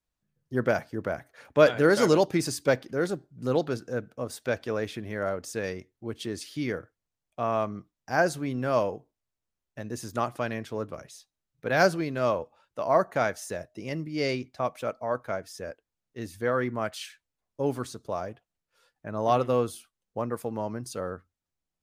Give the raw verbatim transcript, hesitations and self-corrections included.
You're back. You're back. But right, there is sorry. a little piece of spec. There's a little bit of speculation here, I would say, which is here. Um, as we know, and this is not financial advice, but as we know, the archive set, the N B A Top Shot archive set is very much oversupplied. And a lot of those wonderful moments are